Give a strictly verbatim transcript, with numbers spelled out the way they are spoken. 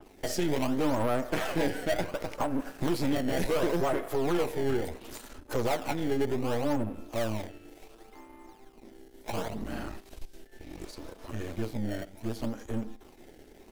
I see what I'm doing, right? I'm loosening that belt, like, for real, for real. Because I, I need a little bit more room. Uh, oh, man. Yeah, get some that. Get some. In,